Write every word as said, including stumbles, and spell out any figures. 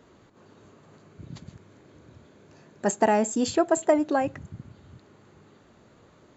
постараюсь еще поставить лайк